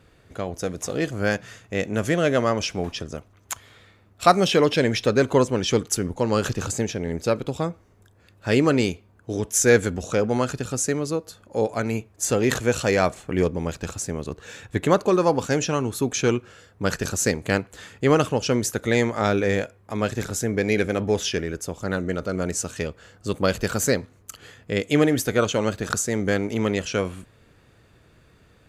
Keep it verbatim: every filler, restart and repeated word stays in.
בעיקר רוצה וצריך, ונבין רגע מה המשמעות של זה. אחת מהשאלות שאני משתדל כל הזמן לשאול את עצמי בכל מערכת יחסים שאני נמצא בתוכה, האם אני רוצה ובוחר במערכת יחסים הזאת, או אני צריך וחייב להיות במערכת יחסים הזאת. וכמעט כל דבר בחיים שלנו הוא סוג של מערכת יחסים, כן? אם אנחנו עכשיו מסתכלים על uh, המערכת יחסים ביני לבין הבוס שלי, לצורך העניין בינתן ואני שכיר, זאת מערכת יחסים. Uh, אם אני מסתכל עכשיו על מערכת יחסים בין, אם אני עכשיו